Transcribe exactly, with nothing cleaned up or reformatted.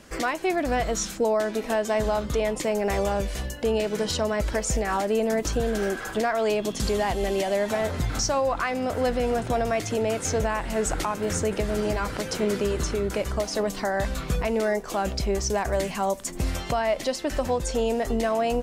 My favorite event is floor because I love dancing and I love being able to show my personality in a routine, and you're not really able to do that in any other event. So I'm living with one of my teammates, so that has obviously given me an opportunity to get closer with her. I knew her in club too, so that really helped. But just with the whole team, knowing